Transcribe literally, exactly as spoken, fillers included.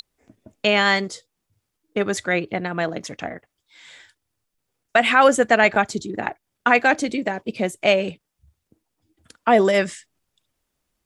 And it was great. And now my legs are tired. But how is it that I got to do that? I got to do that because A, I live